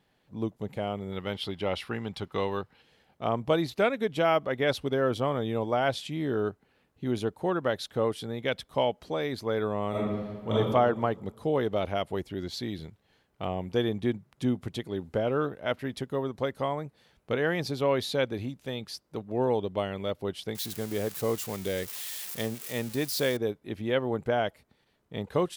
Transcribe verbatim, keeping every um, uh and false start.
Luke McCown, and then eventually Josh Freeman took over. Um, but he's done a good job, I guess, with Arizona. You know, last year he was their quarterback's coach, and then he got to call plays later on when they fired Mike McCoy about halfway through the season. Um, they didn't do, do particularly better after he took over the play calling, but Arians has always said that he thinks the world of Byron Leftwich, thinks he's going to be a head coach one day, and and did say that if he ever went back and coached